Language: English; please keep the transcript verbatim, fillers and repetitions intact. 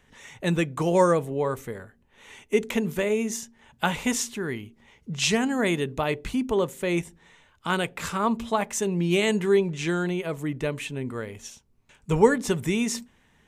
and the gore of warfare. It conveys a history generated by people of faith on a complex and meandering journey of redemption and grace. The words of these